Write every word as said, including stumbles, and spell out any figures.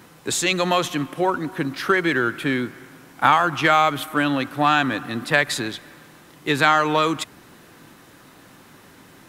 The single most important contributor to our jobs-friendly climate in Texas is our low